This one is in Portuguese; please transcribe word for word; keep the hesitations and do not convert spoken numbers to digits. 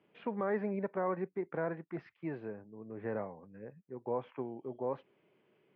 Isso mais ainda para a área de, para área de pesquisa, no, no geral, né? Eu gosto, eu gosto